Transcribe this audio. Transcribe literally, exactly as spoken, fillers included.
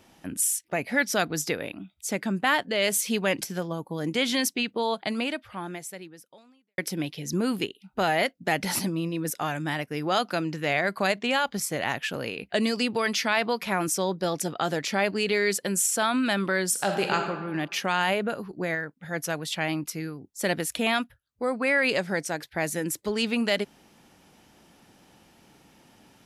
like Herzog was doing. To combat this, he went to the local indigenous people and made a promise that he was only there to make his movie. But that doesn't mean he was automatically welcomed there. Quite the opposite, actually. A newly born tribal council built of other tribe leaders and some members of the Akaruna tribe, where Herzog was trying to set up his camp, were wary of Herzog's presence, believing that if